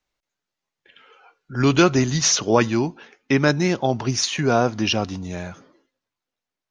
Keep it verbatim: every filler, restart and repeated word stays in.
L'odeur des lis royaux émanait en brise suave des jardinières.